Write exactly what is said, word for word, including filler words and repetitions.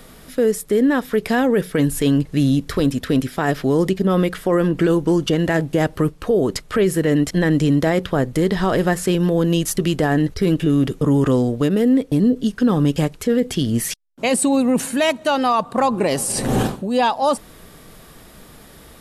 First in Africa, referencing the twenty twenty-five World Economic Forum Global Gender Gap Report, President Nandine Ndaitwah did, however, say more needs to be done to include rural women in economic activities. As we reflect on our progress, we are also